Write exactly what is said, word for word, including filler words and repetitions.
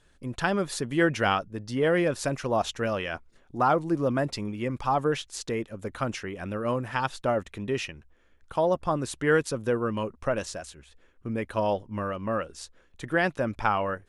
In time of severe drought, the Dieri of Central Australia, loudly lamenting the impoverished state of the country and their own half-starved condition, call upon the spirits of their remote predecessors, whom they call Mura Muras, to grant them power